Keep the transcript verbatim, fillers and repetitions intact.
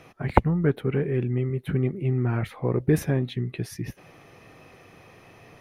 اکنون به طور علمی میتونیم این مرزها رو بسنجیم که سیستم